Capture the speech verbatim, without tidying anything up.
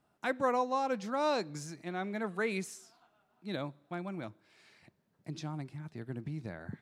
I brought a lot of drugs, and I'm going to race, you know, my one wheel. And John and Kathy are going to be there.